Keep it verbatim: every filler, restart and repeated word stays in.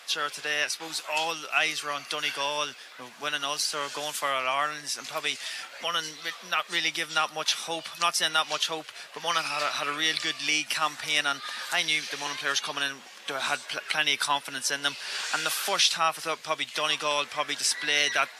Sure, today I suppose all eyes were on Donegal winning Ulster, going for All Irelands, and probably one and not really giving that much hope. I'm not saying that much hope, but one had a, had a real good league campaign, and I knew the Monaghan players coming in they had pl- plenty of confidence in them. And the first half, I thought probably Donegal probably displayed that